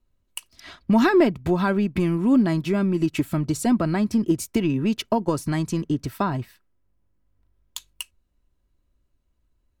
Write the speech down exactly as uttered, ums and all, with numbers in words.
Muhammad Buhari bin rule Nigerian military from December nineteen eighty-three reach August nineteen eighty-five.